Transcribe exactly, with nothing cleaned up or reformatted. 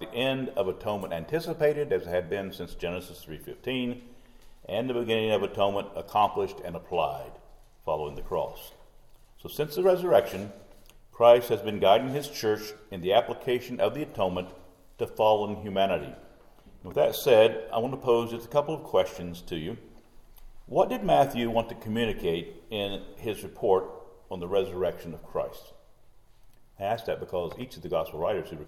The end of atonement anticipated, as it had been since Genesis three fifteen, and the beginning of atonement accomplished and applied following the cross. So since the resurrection, Christ has been guiding his church in the application of the atonement to fallen humanity. With that said, I want to pose just a couple of questions to you. What did Matthew want to communicate in his report on the resurrection of Christ? I ask that because each of the gospel writers who